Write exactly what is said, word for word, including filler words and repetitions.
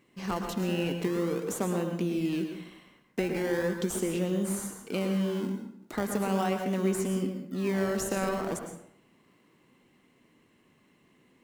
helped me through some of the bigger decisions in parts of my life in the recent year or so.